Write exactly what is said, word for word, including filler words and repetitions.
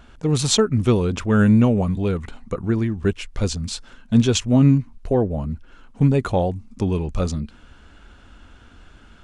There was a certain village wherein no one lived but really rich peasants, and just one poor one, whom they called the Little Peasant.